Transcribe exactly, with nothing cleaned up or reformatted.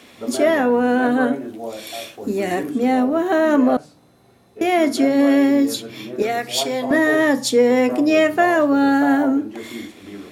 działam, jak miałam wiedzieć, jak się na Cię gniewałam.